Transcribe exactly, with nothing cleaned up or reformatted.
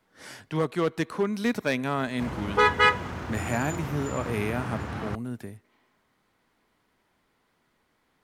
Du har gjort det kun lidt ringere end Gud. Med herlighed og ære har du kronet det.